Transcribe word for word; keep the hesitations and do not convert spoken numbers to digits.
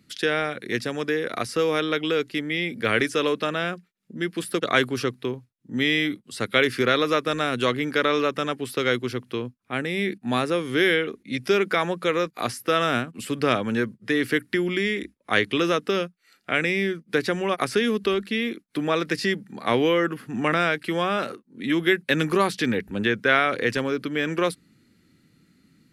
याच्यामध्ये असं व्हायला लागलं की मी गाडी चालवताना मी पुस्तक ऐकू शकतो, मी सकाळी फिरायला जाताना, जॉगिंग करायला जाताना पुस्तक ऐकू शकतो आणि माझा वेळ इतर कामं करत असताना सुद्धा म्हणजे ते इफेक्टिव्हली ऐकलं जातं. आणि त्याच्यामुळं असंही होतं की तुम्हाला त्याची आवड म्हणा किंवा you get engrossed in it, म्हणजे त्या याच्यामध्ये तुम्ही एनग्रॉस